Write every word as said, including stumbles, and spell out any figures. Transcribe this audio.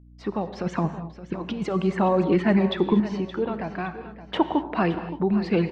수가 없어서 여기저기서 예산을 조금씩 끌어다가 초코파이, 몽쉘,